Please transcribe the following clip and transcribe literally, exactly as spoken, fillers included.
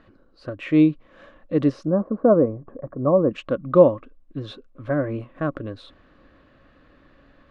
said she, it is necessary to acknowledge that God is very happiness.